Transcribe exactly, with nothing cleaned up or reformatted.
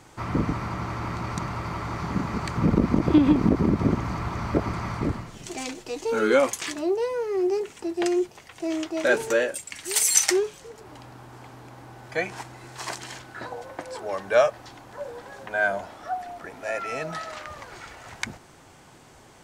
There we go. That's that. Okay. It's warmed up. Now, bring that in.